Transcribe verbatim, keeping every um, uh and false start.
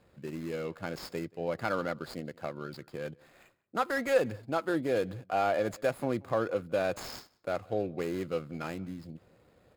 video kind of staple. I kind of remember seeing the cover as a kid. Not very good, not very good. Uh, and it's definitely part of that that whole wave of nineties and